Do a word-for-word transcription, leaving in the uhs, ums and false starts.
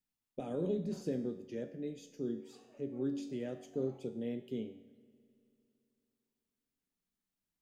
By early December, the Japanese troops had reached the outskirts of Nanking.